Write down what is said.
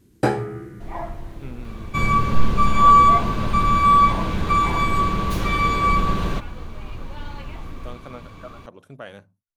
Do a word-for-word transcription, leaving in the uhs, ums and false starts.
ตอนกำลังกำลังขับรถขึ้นไปนะ